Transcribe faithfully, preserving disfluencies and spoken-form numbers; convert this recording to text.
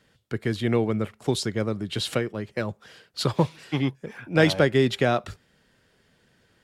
because, you know, when they're close together, they just fight like hell. So nice uh, big age gap.